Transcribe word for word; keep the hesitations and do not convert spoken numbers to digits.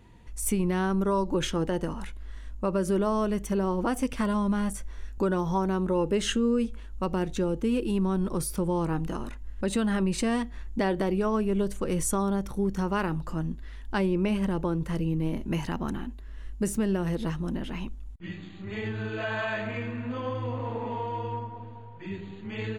سینه‌ام را گشاده دار و به زلال تلاوت کلامت گناهانم را بشوی و بر جاده ایمان استوارم دار و چون همیشه در دریای لطف و احسانت غوطه‌ورم کن ای مهربان ترین مهربانان. بسم الله الرحمن الرحیم. بسم الله النور. بسم